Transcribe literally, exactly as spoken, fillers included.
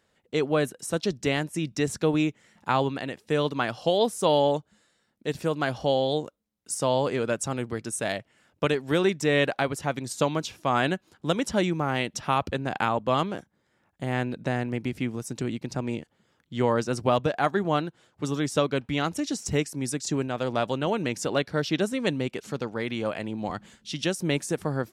It was such a dancey, disco-y album, and it filled my whole soul. It filled my whole soul. Ew, that sounded weird to say. But it really did. I was having so much fun. Let me tell you my top in the album. And then maybe if you've listened to it, you can tell me yours as well. But everyone was literally so good. Beyonce just takes music to another level. No one makes it like her. She doesn't even make it for the radio anymore. She just makes it for her